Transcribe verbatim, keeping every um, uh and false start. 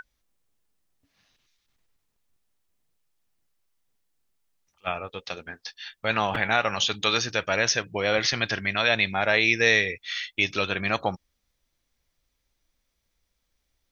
Claro, totalmente. Bueno, Genaro, no sé entonces si te parece, voy a ver si me termino de animar ahí de y lo termino con